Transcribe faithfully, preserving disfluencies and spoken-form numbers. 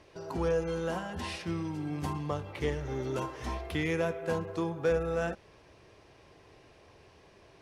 Quella Schumachella che era tanto bella.